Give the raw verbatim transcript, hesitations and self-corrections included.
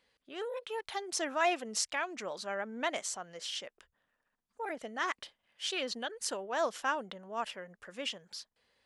You and your ten surviving scoundrels are a menace on this ship. More than that, she is none so well found in water and provisions.